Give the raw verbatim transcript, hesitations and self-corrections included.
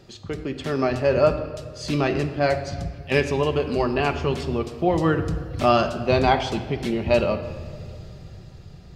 Just quickly turn my head up, see my impact, and it's a little bit more natural to look forward uh, than actually picking your head up.